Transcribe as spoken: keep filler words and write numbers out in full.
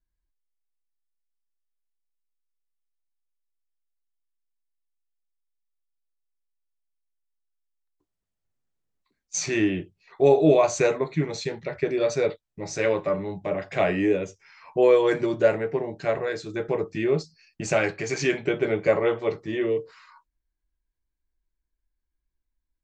Sí, o, o hacer lo que uno siempre ha querido hacer, no sé, botarme un paracaídas o, o endeudarme por un carro de esos deportivos y saber qué se siente tener carro deportivo.